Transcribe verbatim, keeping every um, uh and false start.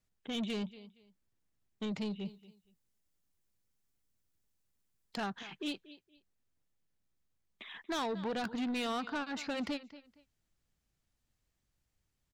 Entendi. Entendi. Tá. E, e- não, o buraco de minhoca, acho que eu entendi.